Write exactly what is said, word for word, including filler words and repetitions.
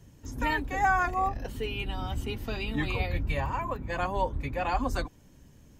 ¿Qué hago? Sí, no, sí fue bien weird. ¿Qué, ¿Qué hago? ¿Qué carajo? ¿Qué carajo? O sea,